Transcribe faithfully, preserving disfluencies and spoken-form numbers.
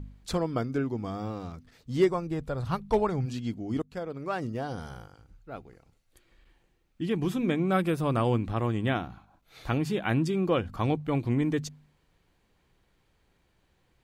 처럼 만들고 막 이해관계에 따라서 한꺼번에 움직이고 이렇게 하려는 거 아니냐라고요. 이게 무슨 맥락에서 나온 발언이냐. 당시 안진걸 광우병 국민대책